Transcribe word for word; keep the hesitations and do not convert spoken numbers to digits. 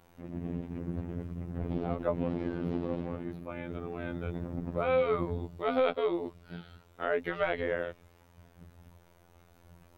Now a couple of years, we'll one of these planes in the wind and whoa, whoa! All right, get back here.